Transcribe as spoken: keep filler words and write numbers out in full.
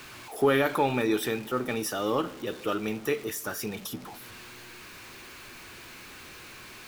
Juega como mediocentro organizador y actualmente está sin equipo.